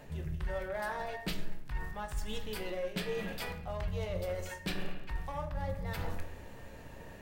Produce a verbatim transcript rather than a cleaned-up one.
You feel alright, my sweetie lady. Oh yes, alright now.